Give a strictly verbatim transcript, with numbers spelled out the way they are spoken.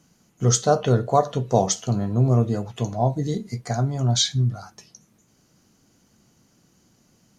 Lo Stato è al quarto posto nel numero di automobili e camion assemblati.